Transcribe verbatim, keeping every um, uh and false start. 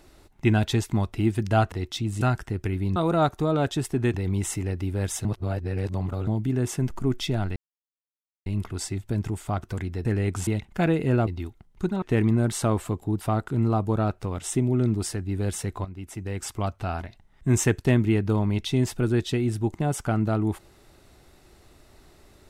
Din acest motiv, dat decizii exacte privind la ora actuală aceste de emisiile diverse motoare de redombrol mobile sunt cruciale, inclusiv pentru factorii de selecție care elaboră mediu. Până la terminări s-au făcut fac în laborator, simulându-se diverse condiții de exploatare. În septembrie două mii cincisprezece izbucnea scandalul